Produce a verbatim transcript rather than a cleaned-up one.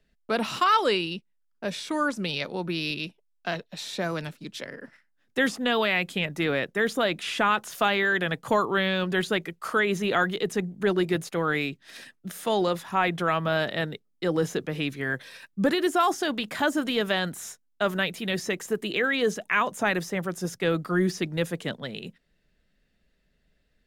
But Holly assures me it will be a, a show in the future. There's no way I can't do it. There's like shots fired in a courtroom. There's like a crazy argument. It's a really good story full of high drama and illicit behavior. But it is also because of the events of nineteen oh six that the areas outside of San Francisco grew significantly.